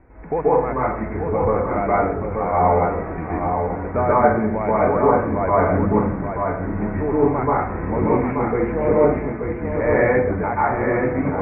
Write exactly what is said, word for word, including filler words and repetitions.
Automatic balance power is diving by one automatic, and